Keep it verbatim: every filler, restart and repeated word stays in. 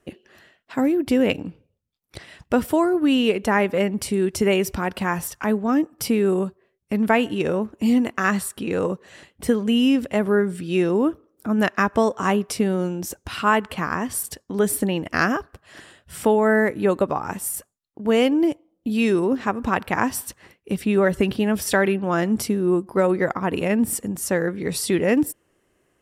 How are you doing? Before we dive into today's podcast, I want to invite you and ask you to leave a review on the Apple iTunes podcast listening app for Yoga Boss. When you have a podcast, if you are thinking of starting one to grow your audience and serve your students,